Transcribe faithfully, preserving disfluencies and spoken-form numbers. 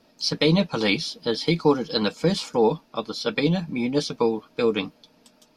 Sabina Police is headquartered in the first floor of the Sabina Municipal Building.